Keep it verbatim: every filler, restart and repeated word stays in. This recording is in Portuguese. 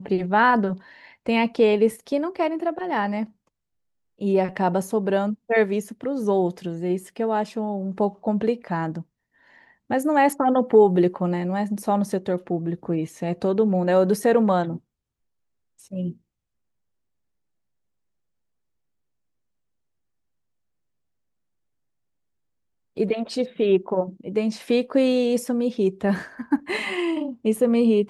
privado, tem aqueles que não querem trabalhar, né? E acaba sobrando serviço para os outros. É isso que eu acho um pouco complicado. Mas não é só no público, né? Não é só no setor público isso, é todo mundo, é o do ser humano. Sim. Identifico, identifico e isso me irrita. Isso me irrita.